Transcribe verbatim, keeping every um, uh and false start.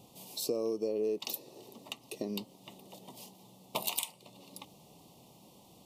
so that it can